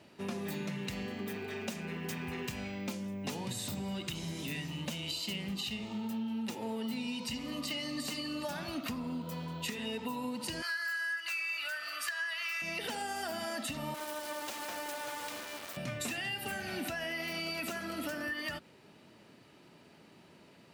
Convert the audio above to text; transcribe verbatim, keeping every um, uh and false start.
我说姻缘一线牵，我历尽千辛万苦，却不知你人在何处。